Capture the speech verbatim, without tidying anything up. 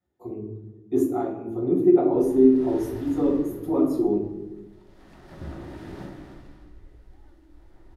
Ist ein vernünftiger Ausweg aus dieser Situation.